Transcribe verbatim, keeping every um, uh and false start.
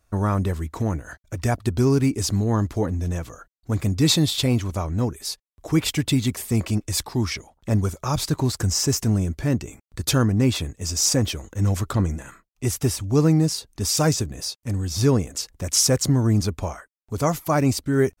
around every corner, adaptability is more important than ever. When conditions change without notice, quick strategic thinking is crucial. And with obstacles consistently impending, determination is essential in overcoming them. It's this willingness, decisiveness, and resilience that sets Marines apart. With our fighting spirit,